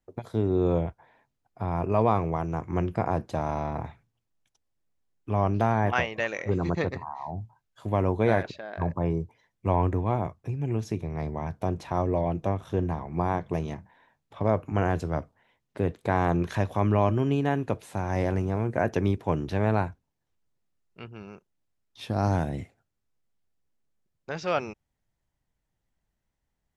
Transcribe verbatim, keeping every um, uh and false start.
ก็คืออ่าระหว่างวันอ่ะมันก็อาจจะร้อนได้แต่ไม่ได้เลย คืนน่ะมันจะหนาว คือวาโลก็อยากจะอ่าใช่ลองไปลองดูว่าเอ้ยมันรู้สึกยังไงวะตอนเช้าร้อนตอนคืนหนาวมากอะไรเงี้ยเพราะแบบมันอาจจะแบบเกิดการคลายความร้อนนู่นนี่นั่นกับทรายอะไรเงี้ยมันก็อาจจะมีผลใช่ไหมล่ะอือหือใช่แล้วส่วน